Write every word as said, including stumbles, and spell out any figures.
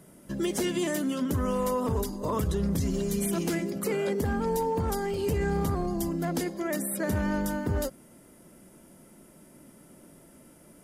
Me T V and you bro, oh dundi. So pretty now I you, na me press up.